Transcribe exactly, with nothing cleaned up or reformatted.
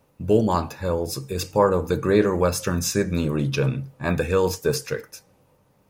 Beaumont Hills is part of the Greater Western Sydney region and the Hills District.